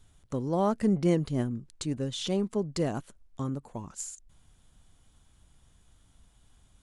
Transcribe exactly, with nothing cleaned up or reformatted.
The law condemned him to the shameful death on the cross.